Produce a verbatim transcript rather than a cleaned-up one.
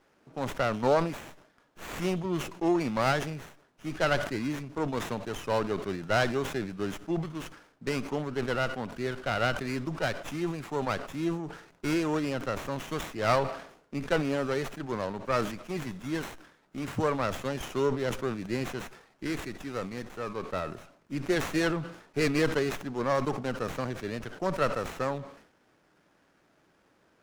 constar nomes, símbolos ou imagens que caracterizem promoção pessoal de autoridade ou servidores públicos, bem como deverá conter caráter educativo, informativo e orientação social, encaminhando a esse tribunal, no prazo de quinze dias, informações sobre as providências efetivamente adotadas. E terceiro, remeta a esse tribunal a documentação referente à contratação